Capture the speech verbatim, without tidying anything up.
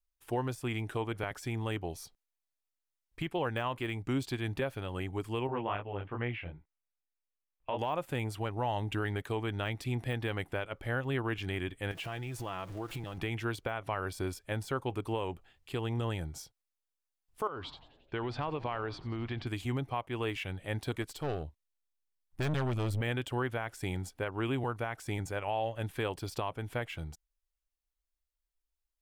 Four misleading COVID vaccine labels. People are now getting boosted indefinitely with little reliable information. A lot of things went wrong during the COVID nineteen pandemic that apparently originated in a Chinese lab working on dangerous bat viruses and circled the globe, killing millions. First, there was how the virus moved into the human population and took its toll. Then there were those mandatory vaccines that really weren't vaccines at all and failed to stop infections.